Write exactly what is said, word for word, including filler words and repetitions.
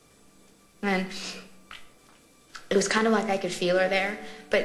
And it was kind of like I could feel her there, but